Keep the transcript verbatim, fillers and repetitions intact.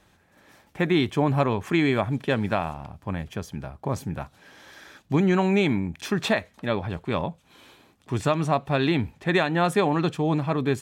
테디 좋은 하루 프리웨이와 함께합니다. 보내주셨습니다. 고맙습니다. 문윤홍님 출첵이라고 하셨고요. 구삼사팔 님 테디 안녕하세요. 오늘도 좋은 하루 되세요.